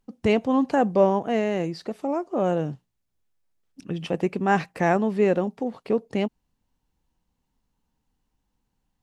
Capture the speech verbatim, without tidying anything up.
O tempo não tá bom. É, isso que eu ia falar agora. A gente vai ter que marcar no verão porque o tempo.